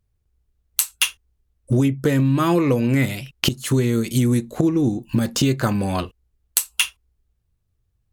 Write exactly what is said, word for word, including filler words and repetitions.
Wi pem ma olunge kicweyo i wi kulu ma tye ka mol.